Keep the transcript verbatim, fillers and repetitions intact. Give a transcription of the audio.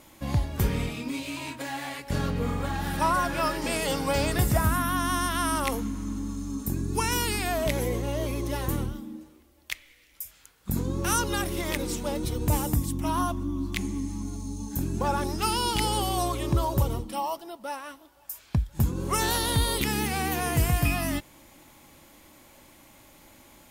Bring me back up around. Five young men raining down, way down. I'm not here to sweat you about these problems, but I know you know what I'm talking about. Rain.